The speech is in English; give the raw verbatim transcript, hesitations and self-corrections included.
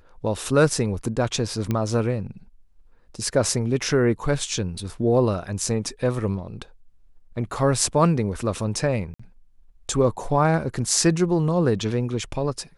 while flirting with the Duchess of Mazarin, discussing literary questions with Waller and Saint Evremond, and corresponding with La Fontaine, to acquire a considerable knowledge of English politics.